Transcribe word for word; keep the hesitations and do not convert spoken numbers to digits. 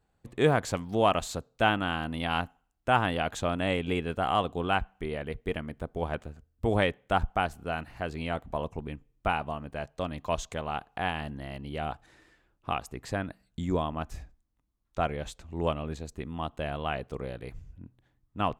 Yhdeksän vuorossa tänään ja tähän jaksoon ei liitetä alkuläppiä, eli pidemmittä puheita, puheitta päästetään Helsingin jalkapalloklubin päävalmentaja Toni Koskela ääneen ja haastiksen juomat tarjosti luonnollisesti Matea Laituri, eli nauttikaa.